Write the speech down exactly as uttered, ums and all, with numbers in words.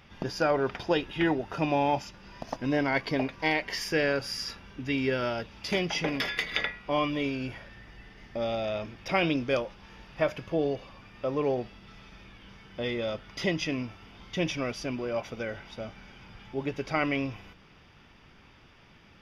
this outer plate here will come off, and then I can access the uh, tension on the uh, timing belt. Have to pull a little a uh, tension tensioner assembly off of there. So we'll get the timing